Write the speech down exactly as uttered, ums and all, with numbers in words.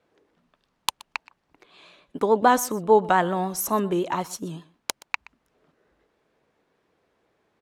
Drogba su bo ballon sans be afien.